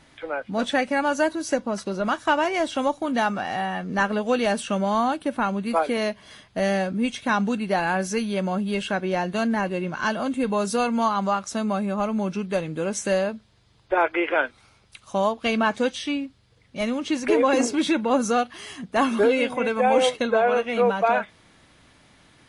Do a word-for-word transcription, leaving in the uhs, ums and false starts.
متشکرم ازتون، سپاسگزارم. من خبری از شما خوندم، نقل قولی از شما که فرمودید بله. که هیچ کمبودی در عرضه یه ماهی شب یلدان نداریم. الان توی بازار ما انواع اقسام ماهی ها رو موجود داریم، درسته؟ دقیقاً. خب قیمت ها چی؟ یعنی اون چیزی که باعث میشه بازار در واقع خود به مشکل بخوره قیمت ها.